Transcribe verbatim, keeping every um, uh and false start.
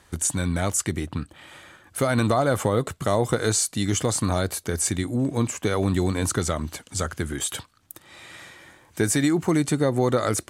Vorsitzenden Merz gebeten. Für einen Wahlerfolg brauche es die Geschlossenheit der C D U und der Union insgesamt, sagte Wüst. Der C D U-Politiker wurde als